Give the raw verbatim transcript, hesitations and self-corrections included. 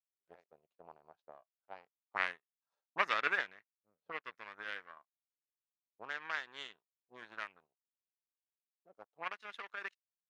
ベライ君に来てもらいました。はい。はい。まずあれだよね。翔太との出会いは、ごねんまえにニュージーランドに。なんか友達の紹介で